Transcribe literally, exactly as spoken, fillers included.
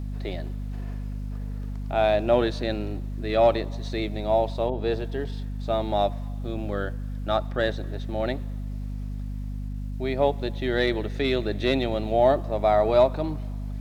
ten. I notice in the audience this evening also visitors, some of whom were not present this morning. We hope that you're able to feel the genuine warmth of our welcome